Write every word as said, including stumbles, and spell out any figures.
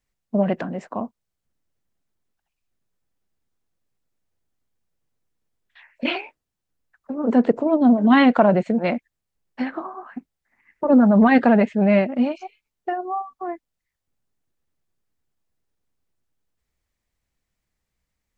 思われたんですか？え、だってコロナの前からですよね。すごい。コロナの前からですね。えー、すごい。